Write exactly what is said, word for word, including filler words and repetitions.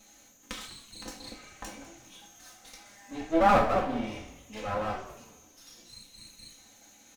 Dirawat lagi, dirawat.